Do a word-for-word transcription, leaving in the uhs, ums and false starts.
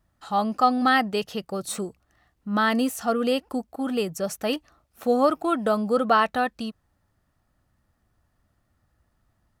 हङकङमा देखेको छु, मानिसहरूले कुकुरले जस्तै फोहोरको डङ्गुरबाट टिपेर खान्छन्।